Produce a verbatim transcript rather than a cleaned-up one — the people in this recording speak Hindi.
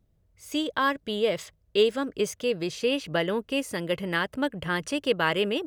सी आर पी एफ़ एवं इसके विशेष बलों के संगठनात्मक ढांचे के बारे में